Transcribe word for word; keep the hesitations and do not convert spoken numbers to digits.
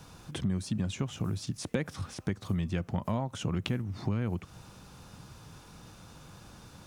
mais aussi bien sûr sur le site Spectre, spectre media point org, sur lequel vous pourrez retrouver